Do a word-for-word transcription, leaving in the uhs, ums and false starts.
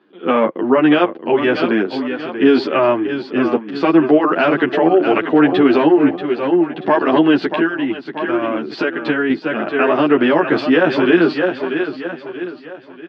Uh, running up? Oh, yes, it is. Oh, yes, it is. Is, um, is, is the um, southern border out of control? Well, according to his own, to his own Department of Homeland Security uh, Secretary, uh, Alejandro Mayorkas, yes, it is. Yes, it is. Yes, it is. Yes, it is.